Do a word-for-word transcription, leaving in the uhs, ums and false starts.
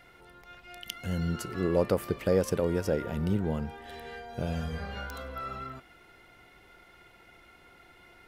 And a lot of the players said, oh yes, I, I need one. Um,